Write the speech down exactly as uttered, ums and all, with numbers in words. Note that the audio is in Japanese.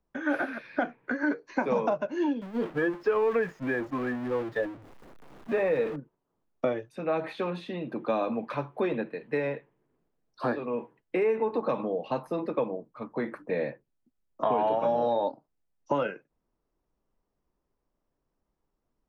そうめっちゃおもろいっすね、そういうのみたいな。で、はい、そのアクションシーンとかもうかっこいいんだって。で、はい、その英語とかも発音とかもかっこよくて、声とかも。はい。